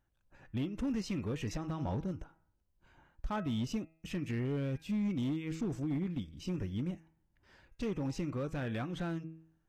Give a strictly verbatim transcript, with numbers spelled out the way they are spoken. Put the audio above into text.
林冲的性格是相当矛盾的，他理性甚至拘泥束缚于理性的一面，这种性格在梁山